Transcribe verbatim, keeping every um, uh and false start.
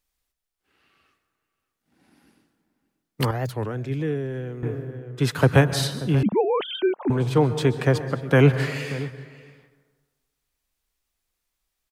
Nej, jeg tror, der er en lille øh, diskrepans i kommunikation til Kasper Dahl.